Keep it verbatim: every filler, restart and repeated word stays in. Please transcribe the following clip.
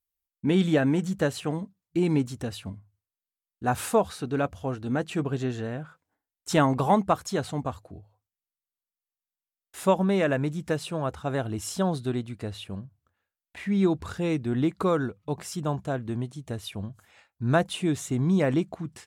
Mais il y a méditation et méditation. La force de l'approche de Mathieu Brégégère tient en grande partie à son parcours. Formé à la méditation à travers les sciences de l'éducation, puis auprès de l'école occidentale de méditation, Mathieu s'est mis à l'écoute